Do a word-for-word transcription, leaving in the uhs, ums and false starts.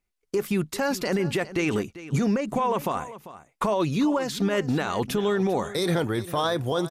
If you test and inject daily, you may qualify. Call U S Med now to learn more. eight hundred, five one three